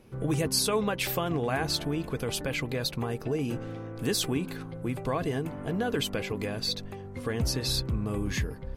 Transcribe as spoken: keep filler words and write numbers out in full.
We had so much fun last week with our special guest, Mike Lee. This week, we've brought in another special guest, Francis Mosier.